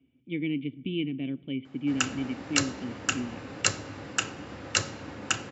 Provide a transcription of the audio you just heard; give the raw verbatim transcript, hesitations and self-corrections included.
you're going to just be in a better place to do that and in a clearer place to do that.